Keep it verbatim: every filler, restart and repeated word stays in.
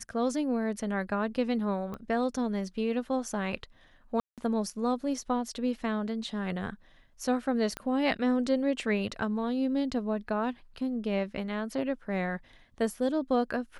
closing words in our God-given home, built on this beautiful site, one of the most lovely spots to be found in China. So from this quiet mountain retreat, a monument of what God can give in answer to prayer, this little book of